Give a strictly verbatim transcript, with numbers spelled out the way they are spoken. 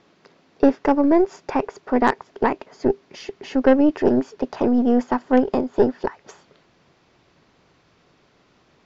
If governments tax products like su sugary drinks, they can reduce suffering and save lives.